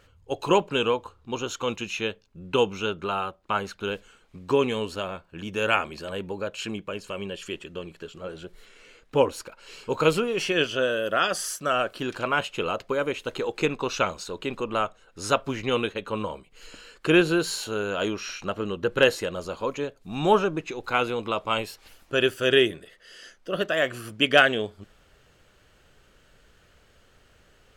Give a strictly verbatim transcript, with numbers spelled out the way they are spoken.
okropny rok może skończyć się dobrze dla państw, które gonią za liderami, za najbogatszymi państwami na świecie. Do nich też należy Polska. Okazuje się, że raz na kilkanaście lat pojawia się takie okienko szansy, okienko dla zapóźnionych ekonomii. Kryzys, a już na pewno depresja na Zachodzie, może być okazją dla państw peryferyjnych. Trochę tak jak w bieganiu